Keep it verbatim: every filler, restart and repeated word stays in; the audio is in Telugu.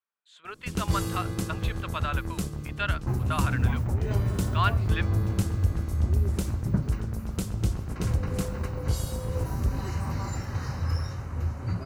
స్మృతి సంబంధ సంక్షిప్త పదాలకు ఇతర ఉదాహరణలు గాన్ స్లిమ్,